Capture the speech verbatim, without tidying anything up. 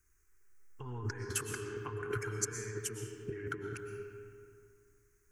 어, 네, 저도 아무래도 경제 쪽 일도